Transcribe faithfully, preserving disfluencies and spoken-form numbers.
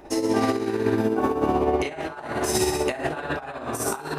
Er bleibt, er bleibt bei uns. Alle